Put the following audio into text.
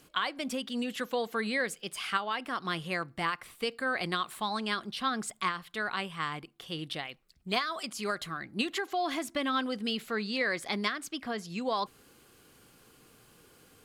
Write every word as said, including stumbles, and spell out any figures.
I've been taking Nutrafol for years. It's how I got my hair back thicker and not falling out in chunks after I had K J. Now it's your turn. Nutrafol has been on with me for years, and that's because you all